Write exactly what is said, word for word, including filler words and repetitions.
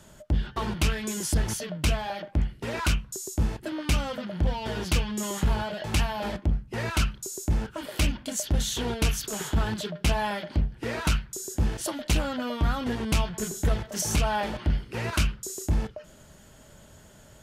I'm bringing sexy back. Yeah. The mother boys don't know how to act. Yeah. I think it's special what's behind your back. Yeah. So turn around and I'll pick up the slack. Yeah.